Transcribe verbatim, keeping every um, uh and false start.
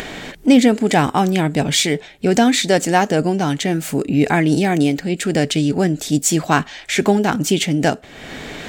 内政部长奥尼尔表示，由当时的吉拉德工党政府于二零一二年推出的这一问题计划是工党继承的。